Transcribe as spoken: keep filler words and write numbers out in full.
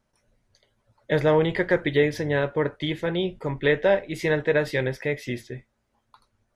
Es la única capilla diseñada por Tiffany completa y sin alteraciones que existe.